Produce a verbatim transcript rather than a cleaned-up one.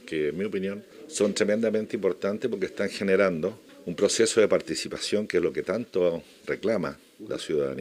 que en mi opinión son tremendamente importantes porque están generando un proceso de participación que es lo que tanto reclama la ciudadanía.